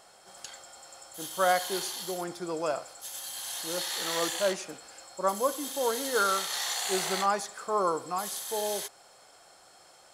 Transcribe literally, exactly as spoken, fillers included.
and practice going to the left. Lift and a rotation. What I'm looking for here is the nice curve, nice full